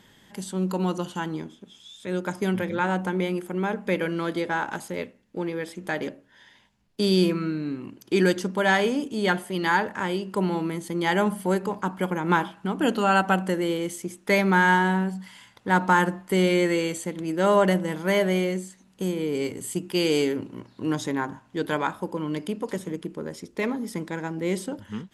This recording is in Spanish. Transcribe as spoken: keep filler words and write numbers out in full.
que son como dos años. Es educación Ujú. reglada también y formal, pero no llega a ser universitario. Y, mm, y lo he hecho por ahí y al final ahí como me enseñaron fue co- a programar, ¿no? Pero toda la parte de sistemas, la parte de servidores, de redes, eh, sí que no sé nada. Yo trabajo con un equipo que es el equipo de sistemas y se encargan de eso. Ujú.